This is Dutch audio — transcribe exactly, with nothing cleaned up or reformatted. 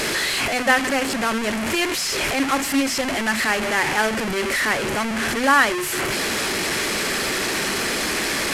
En daar krijg je dan meer tips en adviezen en dan ga ik daar elke week ga ik dan live.